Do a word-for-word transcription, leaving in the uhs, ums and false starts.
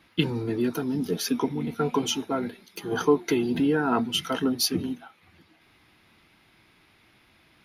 Inmediatamente se comunican con su padre, que dijo que iría a buscarlo enseguida.